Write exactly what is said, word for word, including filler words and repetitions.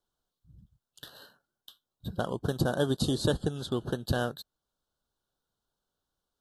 So that will print out every two seconds, we'll print out